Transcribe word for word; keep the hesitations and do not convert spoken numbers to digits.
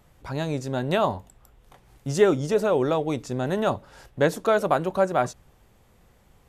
방향이지만요. 이제 이제서야 올라오고 있지만은요. 매수가에서 만족하지 마시고